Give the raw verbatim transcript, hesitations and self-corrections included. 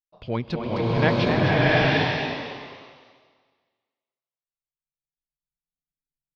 Point-to-point connection.